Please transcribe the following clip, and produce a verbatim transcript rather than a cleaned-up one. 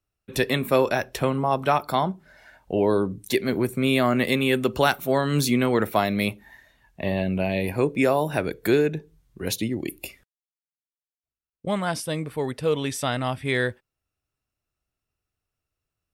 to info at tonemob dot com or get with me on any of the platforms. You know where to find me. And I hope y'all have a good rest of your week. One last thing before we totally sign off here.